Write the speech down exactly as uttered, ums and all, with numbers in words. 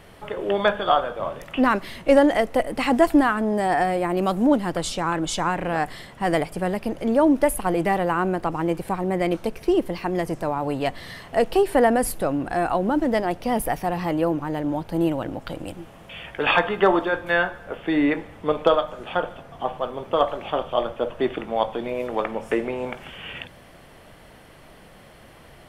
ومثل على ذلك. نعم، إذا تحدثنا عن يعني مضمون هذا الشعار من شعار هذا الاحتفال، لكن اليوم تسعى الإدارة العامة طبعا للدفاع المدني بتكثيف الحملات التوعوية، كيف لمستم أو ما مدى انعكاس أثرها اليوم على المواطنين والمقيمين؟ الحقيقة وجدنا في منطلق الحرص عفوا منطلق الحرص على تثقيف المواطنين والمقيمين